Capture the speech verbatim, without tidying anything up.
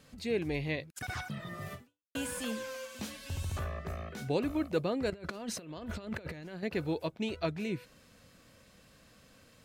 Jail में है। बॉलीवुड दबंग अदाकार सलमान खान का कहना है कि वो अपनी अगली